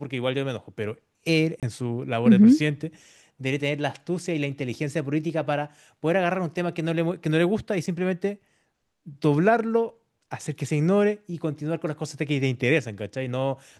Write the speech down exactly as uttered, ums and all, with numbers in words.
porque igual yo me enojo, pero él, en su labor de uh-huh. presidente, debe tener la astucia y la inteligencia política para poder agarrar un tema que no le, que no le gusta y simplemente doblarlo, hacer que se ignore y continuar con las cosas que te interesan, ¿cachai? No,